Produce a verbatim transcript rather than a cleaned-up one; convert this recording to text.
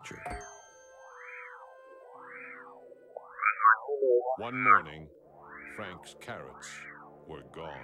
One morning, Frank's carrots were gone.